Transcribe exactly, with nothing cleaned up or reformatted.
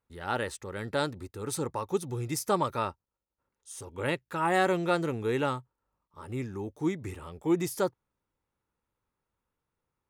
ह्या रॅस्टोरंटांत भितर सरपाकूच भंय दिसता म्हाका. सगळें काळ्या रंगान रंगयलां आनी लोकूय भिरांकूळ दिसतात.